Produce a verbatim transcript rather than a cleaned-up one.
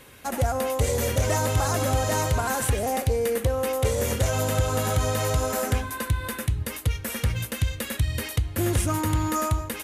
Abia o, da pa yo da pa se edo.